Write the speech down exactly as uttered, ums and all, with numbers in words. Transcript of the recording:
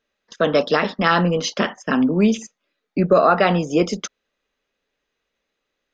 von der gleichnamigen Stadt San Luis über organisierte